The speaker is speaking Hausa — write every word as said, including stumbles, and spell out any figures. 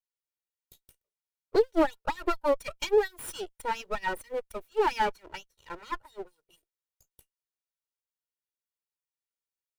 Ƙungiyar ƙwadago ta N L C ta yi barazanar tafiya yajin aiki a makon gobe.